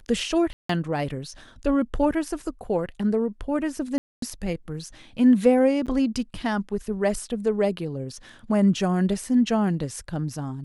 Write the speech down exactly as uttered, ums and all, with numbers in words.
the shorthand writers, the reporters of the court, and the reporters of the newspapers invariably decamp with the rest of the regulars when Jarndyce and Jarndyce comes on.